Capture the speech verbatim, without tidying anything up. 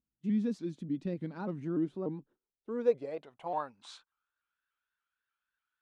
Jesus is to be taken out of Jerusalem through the gate of Thorns.